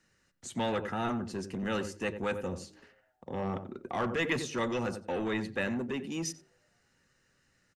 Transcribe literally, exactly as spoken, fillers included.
smaller conferences can really stick with us. Uh, our biggest struggle has always been the Big East.